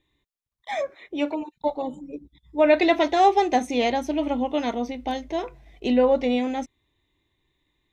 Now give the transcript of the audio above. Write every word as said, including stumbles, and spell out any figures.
Yo como un poco así. Bueno, que le faltaba fantasía, era solo frijol con arroz y palta y luego tenía una...